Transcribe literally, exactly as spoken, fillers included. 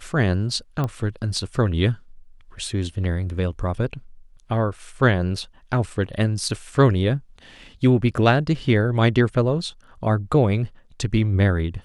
friends, Alfred and Sophronia, pursues Veneering the Veiled Prophet, our friends, Alfred and Sophronia, you will be glad to hear, my dear fellows, are going to be married.